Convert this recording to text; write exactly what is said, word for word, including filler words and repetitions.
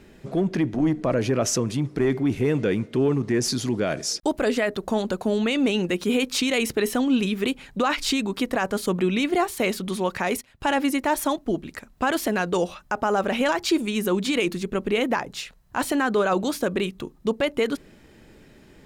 Contribui para a geração de emprego e renda em torno desses lugares. O projeto conta com uma emenda que retira a expressão livre do artigo que trata sobre o livre acesso dos locais para a visitação pública. Para o senador, a palavra relativiza o direito de propriedade. A senadora Augusta Brito, do P T do